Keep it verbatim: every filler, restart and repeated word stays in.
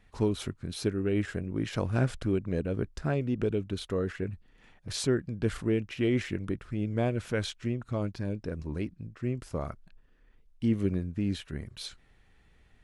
closer consideration, we shall have to admit of a tiny bit of distortion, a certain differentiation between manifest dream content and latent dream thought, even in these dreams.